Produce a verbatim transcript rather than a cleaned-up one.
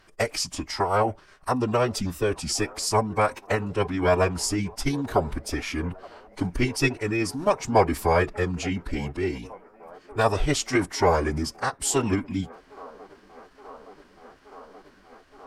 Exeter Trial, and the nineteen thirty-six Sunback N W L M C team competition, competing in his much modified M G P B. Now, the history of trialling is absolutely